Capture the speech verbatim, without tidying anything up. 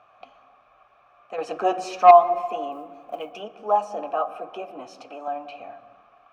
There's a good, strong theme and a deep lesson about forgiveness to be learned here.